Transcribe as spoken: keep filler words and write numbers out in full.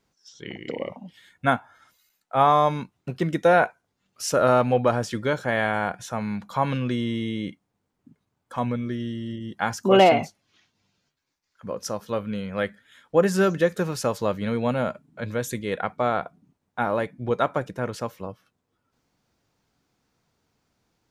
Sih. Nah, um, mungkin kita se- uh, mau bahas juga kayak some commonly commonly asked Boleh. questions about self-love nih. Like, what is the objective of self-love? You know, we want to investigate apa, uh, like, buat apa kita harus self-love?